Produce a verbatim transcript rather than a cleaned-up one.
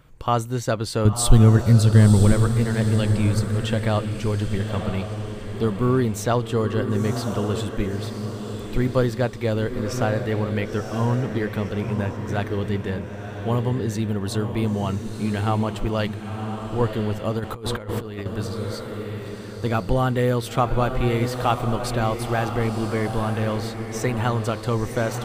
Pause this episode, swing over to Instagram or whatever internet you like to use, and go check out Georgia Beer Company. They're a brewery in South Georgia, and they make some delicious beers. Three buddies got together and decided they want to make their own beer company, and that's exactly what they did. One of them is even a Reserve B M one. You know how much we like working with other Coast Guard affiliated businesses. They got blonde ales, tropical I P As, coffee milk stouts, raspberry and blueberry blonde ales, Saint Helens Oktoberfest,